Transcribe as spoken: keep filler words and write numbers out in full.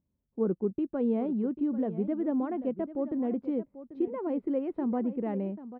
ஒரு குட்டி பையன் யூடியூப்ல விதவிதமான கெட்டப் போட்டு நடிச்சு சின்ன வயசுலயே சம்பாதிக்கிறானே.